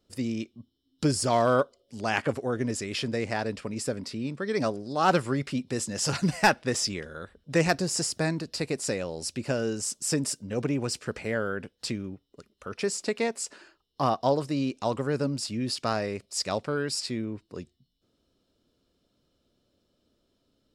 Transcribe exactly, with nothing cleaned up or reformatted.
the bizarre lack of organization they had in twenty seventeen. We're getting a lot of repeat business on that this year. They had to suspend ticket sales because since nobody was prepared to like, purchase tickets, uh, all of the algorithms used by scalpers to like